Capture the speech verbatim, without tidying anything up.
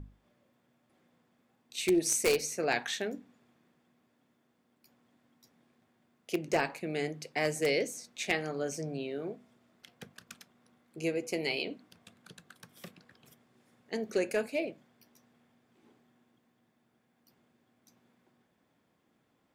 choose Save Selection, keep document as is, channel as a new, give it a name, and click OK.